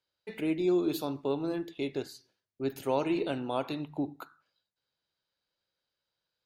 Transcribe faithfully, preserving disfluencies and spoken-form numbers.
Pirate Radio is on permanent hiatus with Rory and Martin Cooke.